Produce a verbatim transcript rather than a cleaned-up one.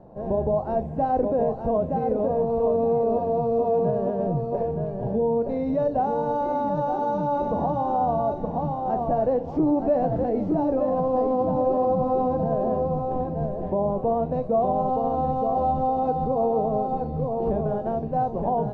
بابا از ضرب تازیانه خونی لبهات اثر چوب خیزرانه بابا نگاه کن که منم لبهام